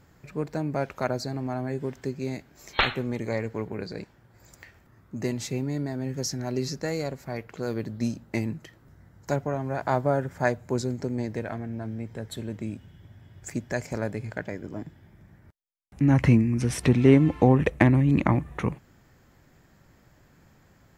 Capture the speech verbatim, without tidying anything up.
করতাম, বাট কারা যেন মারামারি করতে গিয়ে একটা মেয়ের গায়ের উপর পড়ে যায়। দেন সেই মেয়ে ম্যামের কাছে নালিশ দেয় আর ফাইট ক্লাবের দি এন্ড। তারপর আমরা আবার ফাইভ পর্যন্ত মেয়েদের আমার নাম মিতা চলে দিই ফিতা খেলা দেখে কাটাই দিলাম। Nothing, just a lame old annoying outro.